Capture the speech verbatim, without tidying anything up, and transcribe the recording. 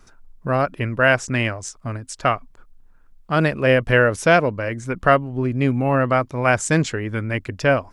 wrought in brass nails on its top. On it lay a pair of saddlebags that probably knew more about the last century than they could tell.